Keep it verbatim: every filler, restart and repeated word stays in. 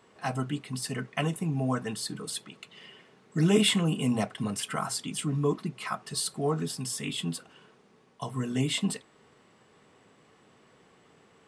ever be considered anything more than pseudo-speak. Relationally inept monstrosities, remotely kept to score the sensations of relations